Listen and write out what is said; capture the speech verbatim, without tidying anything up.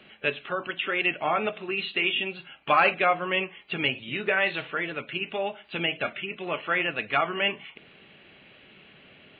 that's perpetrated on the police stations by government to make you guys afraid of the people, to make the people afraid of the government.